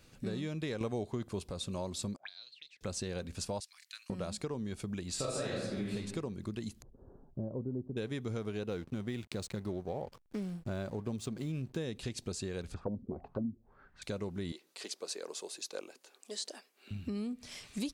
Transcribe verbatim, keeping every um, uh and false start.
Det är ju en del av vår sjukvårdspersonal som är krigsplacerad i Försvarsmakten. Och där ska de ju förbli. Så att säga, ska de ju gå dit. Och det är lite det vi behöver reda ut nu. Vilka ska gå var? Mm. Och de som inte är krigsplacerade i Försvarsmakten ska då bli krigsplacerade hos oss istället. Just det. Mm. Mm.